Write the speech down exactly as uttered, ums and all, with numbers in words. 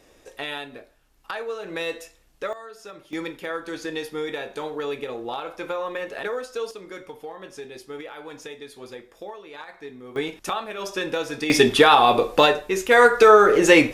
And I will admit, there are some human characters in this movie that don't really get a lot of development, and there were still some good performances in this movie. I wouldn't say this was a poorly acted movie. Tom Hiddleston does a decent job, but his character is a